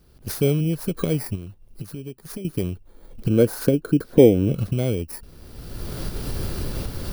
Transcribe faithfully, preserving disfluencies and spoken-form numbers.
The ceremony of separation is with a decision, the most sacred form of marriage.